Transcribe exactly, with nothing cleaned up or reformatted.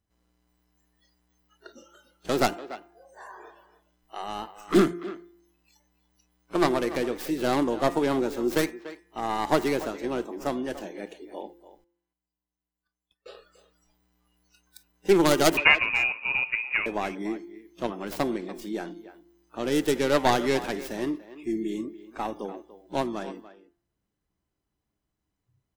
早晨，啊，今日我哋繼續思想路加福音嘅信息。啊，開始嘅時候，請我哋同心一齊嘅祈禱。天父，我哋就一齊嘅話語作為我哋生命嘅指引，求你藉著你話語去提醒、勸勉、教導、安慰。